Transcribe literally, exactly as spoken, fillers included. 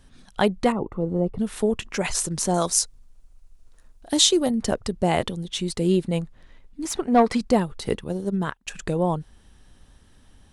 I doubt whether they can afford to dress themselves." As she went up to bed on the Tuesday evening, Miss Macnulty doubted whether the match would go on.